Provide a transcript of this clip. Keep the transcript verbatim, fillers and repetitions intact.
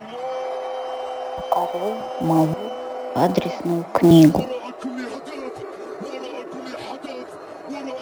Покажи мою адресную книгу.